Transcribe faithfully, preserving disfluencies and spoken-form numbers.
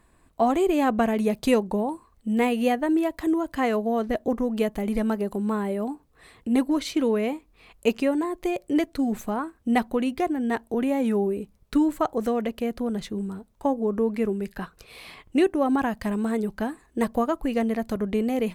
O rĩrĩ yambararia kĩongo na ĩgĩathamia kanua kayo gothe ũndũ ũngĩatarire magego mayo nĩguo cirũe, ĩkĩona atĩ nĩ tuba na kũringana na ũrĩa yũĩ tuba ũthondeketwo na cuma koguo ndũngĩrũmĩka. Nĩ ũndũ wa marakara ma nyoka na kwaga kũiganĩra tondũ ndĩnerĩ